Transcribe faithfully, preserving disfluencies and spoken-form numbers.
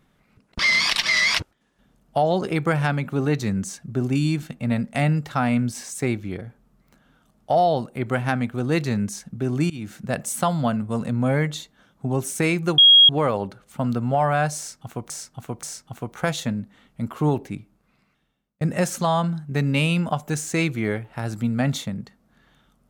All Abrahamic religions believe in an end times Savior. All Abrahamic religions believe that someone will emerge who will save the world from the morass of, of, of oppression and cruelty. In Islam, the name of the Savior has been mentioned.